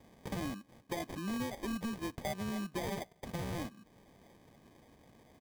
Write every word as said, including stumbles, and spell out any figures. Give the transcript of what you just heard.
That's Nina Uzi Recovery dot com.